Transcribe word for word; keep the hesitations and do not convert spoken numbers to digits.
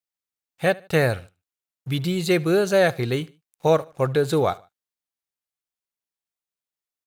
हेत थेर, बिदि जेबो जायाखैलै, हर हरदो जौआ।